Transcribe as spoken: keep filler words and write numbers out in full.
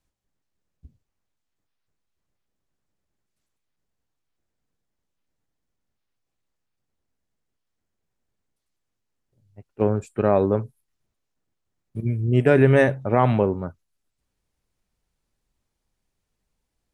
Dolmuş tura aldım. Nidali mi Rumble mı?